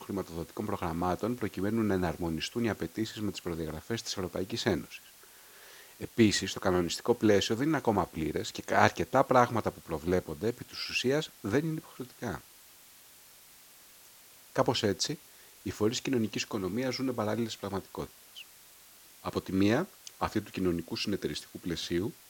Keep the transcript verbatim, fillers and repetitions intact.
χρηματοδοτικών προγραμμάτων προκειμένου να εναρμονιστούν οι απαιτήσεις με τις προδιαγραφές της Ευρωπαϊκής Ένωσης. Επίσης, το κανονιστικό πλαίσιο δεν είναι ακόμα πλήρες και αρκετά πράγματα που προβλέπονται επί της ουσίας δεν είναι υποχρεωτικά. Κάπως έτσι, οι φορείς κοινωνικής οικονομίας ζουν παράλληλες πραγματικότητες. Από τη μία, αυτή του κοινωνικού συνεταιριστικού πλαισίου,